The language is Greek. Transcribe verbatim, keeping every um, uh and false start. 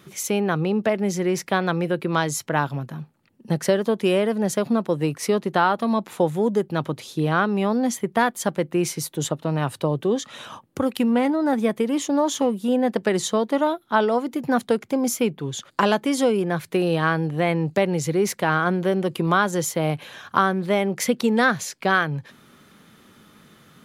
Να μην παίρνεις ρίσκα, να μην δοκιμάζεις πράγματα. Να ξέρετε ότι οι έρευνες έχουν αποδείξει ότι τα άτομα που φοβούνται την αποτυχία μειώνουν αισθητά τις απαιτήσεις τους από τον εαυτό τους, προκειμένου να διατηρήσουν όσο γίνεται περισσότερο αλόβητη την αυτοεκτίμησή τους. Αλλά τι ζωή είναι αυτή αν δεν παίρνεις ρίσκα, αν δεν δοκιμάζεσαι, αν δεν ξεκινάς καν?